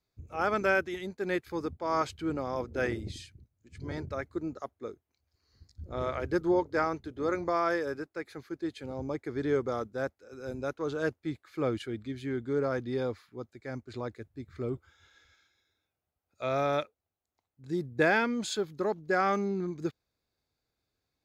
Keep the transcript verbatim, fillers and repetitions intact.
I haven't had the internet for the past two and a half days, which meant I couldn't upload. Uh, I did walk down to Doringbaai, I did take some footage, and I'll make a video about that. And that was at peak flow, so it gives you a good idea of what the camp is like at peak flow. Uh, the dams have dropped down. The